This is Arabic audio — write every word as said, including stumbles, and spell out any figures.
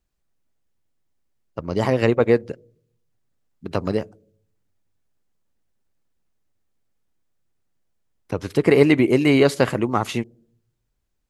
طب ما دي حاجه غريبه جدا. طب ما دي، طب تفتكر ايه اللي بي... ايه اللي يا اسطى يخليهم ما عارفين؟